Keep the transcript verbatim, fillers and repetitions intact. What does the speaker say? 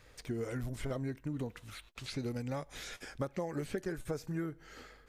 parce qu'elles vont faire mieux que nous dans tous ces domaines-là. Maintenant, le fait qu'elles fassent mieux